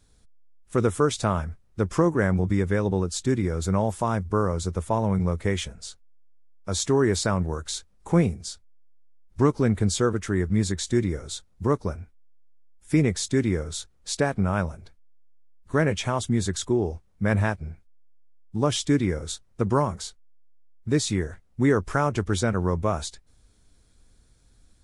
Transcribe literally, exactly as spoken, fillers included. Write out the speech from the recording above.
For the first time, the program will be available at studios in all five boroughs at the following locations: Astoria Soundworks, Queens; Brooklyn Conservatory of Music Studios, Brooklyn; Phoenix Studios, Staten Island; Greenwich House Music School, Manhattan; Lush Studios, the Bronx. This year, we are proud to present a robust,